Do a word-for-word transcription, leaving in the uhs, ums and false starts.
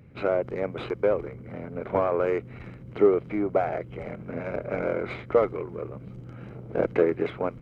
inside the embassy building, and while they threw a few back and uh, uh, struggled with them, that they just went